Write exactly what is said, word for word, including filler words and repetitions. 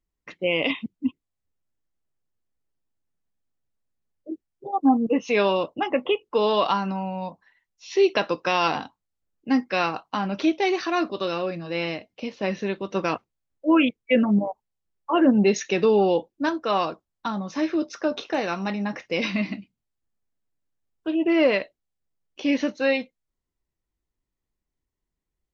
くて。そうなんですよ。なんか結構、あの、スイカとか、なんか、あの、携帯で払うことが多いので、決済することが多いっていうのもあるんですけど、なんか、あの、財布を使う機会があんまりなくてそれで、警察行っ